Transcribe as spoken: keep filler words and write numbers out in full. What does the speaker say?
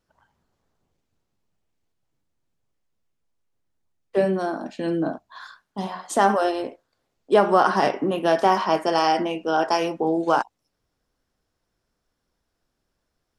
真的真的，哎呀，下回要不还那个带孩子来那个大英博物馆。